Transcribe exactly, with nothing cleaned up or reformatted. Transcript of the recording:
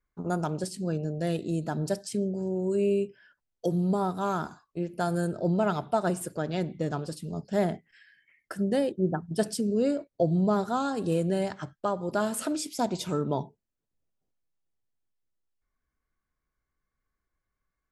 난 남자친구가 있는데 이 남자친구의 엄마가 일단은 엄마랑 아빠가 있을 거 아니야, 내 남자친구한테. 근데 이 남자친구의 엄마가 얘네 아빠보다 서른 살이 젊어.